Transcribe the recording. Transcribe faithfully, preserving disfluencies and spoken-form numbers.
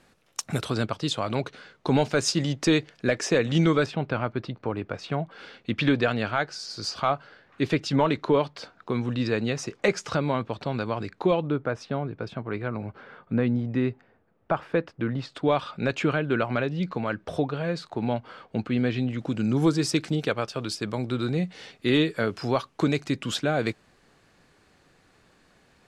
La troisième partie sera donc comment faciliter l'accès à l'innovation thérapeutique pour les patients. Et puis le dernier axe, ce sera effectivement les cohortes. Comme vous le disiez Agnès, c'est extrêmement important d'avoir des cohortes de patients, des patients pour lesquels on, on a une idée parfaite de l'histoire naturelle de leur maladie, comment elle progresse, comment on peut imaginer du coup de nouveaux essais cliniques à partir de ces banques de données et euh, pouvoir connecter tout cela avec